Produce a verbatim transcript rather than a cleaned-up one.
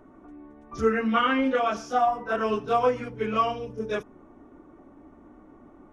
to remind ourselves that although you belong to the